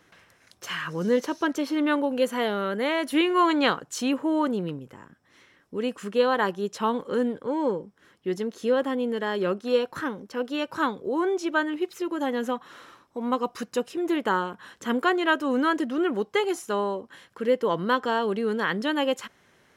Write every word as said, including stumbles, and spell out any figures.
자, 오늘 첫 번째 실명 공개 사연의 주인공은요, 지호님입니다. 우리 구 개월 아기 정은우. 요즘 기어다니느라 여기에 쾅 저기에 쾅 온 집안을 휩쓸고 다녀서 엄마가 부쩍 힘들다. 잠깐이라도 은우한테 눈을 못 떼겠어. 그래도 엄마가 우리 은우 안전하게 자...